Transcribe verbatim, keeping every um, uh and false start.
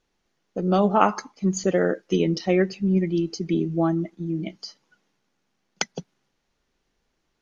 The Mohawk consider the entire community to be one unit.